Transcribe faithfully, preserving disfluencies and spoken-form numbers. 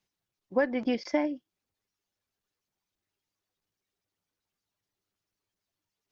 What did you say?